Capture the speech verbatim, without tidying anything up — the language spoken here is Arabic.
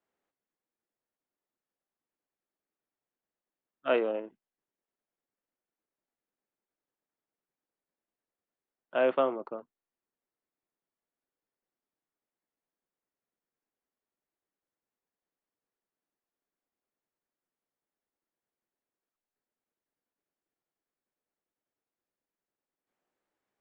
أيوه، أيوه. أيوه فاهمك آه.